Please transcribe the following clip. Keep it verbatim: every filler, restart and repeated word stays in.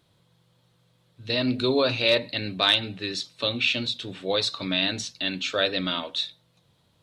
Then go ahead and bind these functions to voice commands and try them out.